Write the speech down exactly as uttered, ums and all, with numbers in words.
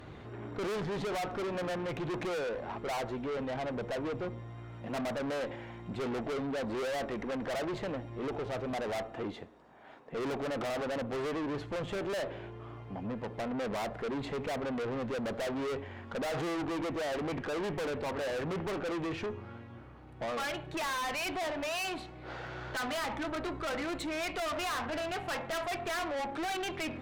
તો રીલ્સ વિશે વાત કરીને મેં એમને કીધું કે આપણે આ જગ્યાએ નેહાને બતાવીએ તો એના માટે મેં જે લોકો અહીંયા જે એવા ટ્રીટમેન્ટ કરાવી છે ને એ લોકો સાથે મારે વાત થઈ છે. એ લોકોને ઘણા બધાને પોઝિટિવ રિસ્પોન્સ છે. એટલે મમ્મી પપ્પાને મેં વાત કરી છે કે આપણે નેહુને ત્યાં બતાવીએ. કદાચ એવું કહે કે ત્યાં એડમિટ કરવી પડે તો આપણે એડમિટ પણ કરી દઈશું. પણ ક્યારે ધર્મેશ, તમે આટલું બધું કર્યું છે તો હવે આગળ એને ફટાફટ ત્યાં મોકલો એની ટ્રીટમેન્ટ